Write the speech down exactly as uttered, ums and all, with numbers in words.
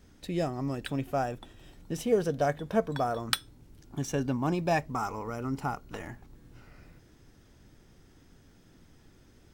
too young. I'm only twenty-five. This here is a Doctor Pepper bottle. It says the money back bottle right on top there.